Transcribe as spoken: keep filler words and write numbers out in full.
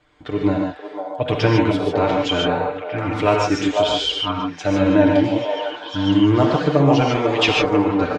trudne otoczenie gospodarcze, inflację czy też ceny energii, no to chyba możemy mówić o pewnym oddechu.